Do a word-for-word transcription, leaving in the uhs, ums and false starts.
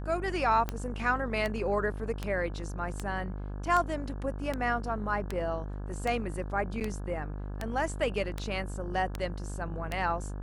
Go to the office and countermand the order for the carriages, my son. Tell them to put the amount on my bill, the same as if I'd used them, unless they get a chance to let them to someone else.